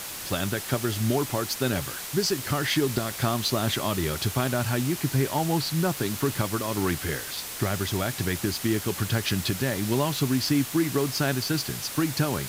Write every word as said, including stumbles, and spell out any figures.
Plan that covers more parts than ever. Visit carshield.com slash audio to find out how you can pay almost nothing for covered auto repairs. Drivers who activate this vehicle protection today will also receive free roadside assistance, free towing,